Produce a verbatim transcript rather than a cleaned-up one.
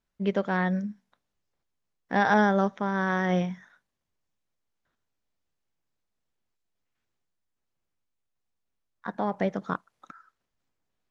gitu kan. Heeh, lo-fi. Atau apa itu, Kak?